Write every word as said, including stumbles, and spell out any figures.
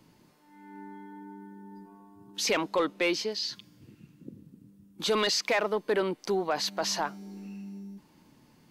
Si em colpeges, jo m'esquerdo per on tu vas passar.